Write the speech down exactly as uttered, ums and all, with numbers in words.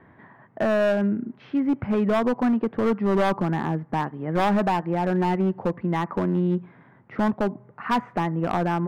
چیزی پیدا بکنی که تو رو جدا کنه از بقیه. راه بقیه رو نری، کپی نکنی، چون خب هستن دیگه آدم